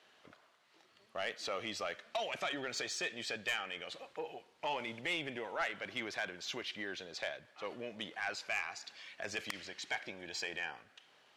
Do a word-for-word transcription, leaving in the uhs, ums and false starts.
Right? So he's like, oh, I thought you were going to say sit, and you said down. And he goes, oh, oh, oh, and he may even do it right, but he was had to switch gears in his head. So it won't be as fast as if he was expecting you to say down.